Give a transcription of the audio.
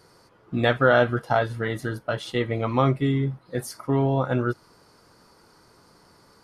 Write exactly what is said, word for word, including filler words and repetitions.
Never advertise razors by shaving a monkey, it's cruel and